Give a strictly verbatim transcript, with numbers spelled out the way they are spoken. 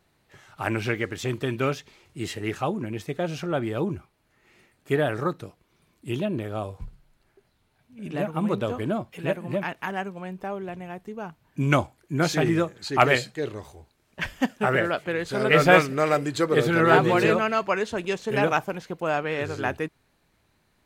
A no ser que presenten dos y se elija uno. En este caso solo había uno, que era el roto. Y le han negado. ¿Y le han votado que no? Le, le han... ¿Han argumentado la negativa? No, no ha sí, salido... Sí, a que ver, es, que es rojo. A ver, pero, pero eso, o sea, no, no, no lo han dicho, pero... Eso no lo han dicho. No, no, por eso yo sé pero, las razones que puede haber sí. latentes.